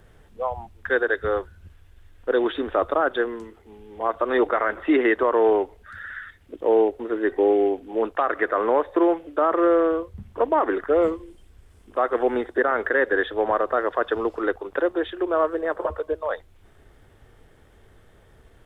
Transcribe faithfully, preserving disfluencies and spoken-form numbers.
Eu am încredere că reușim să atragem. Asta nu e o garanție, e doar o, o cum să zic, o, un target al nostru, dar probabil că dacă vom inspira încredere și vom arăta că facem lucrurile cum trebuie și lumea va veni aproape de noi.